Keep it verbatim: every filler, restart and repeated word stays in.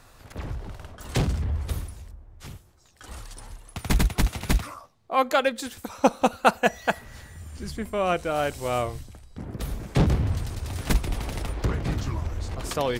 Oh, got him just before, just before I died. Wow. I saw you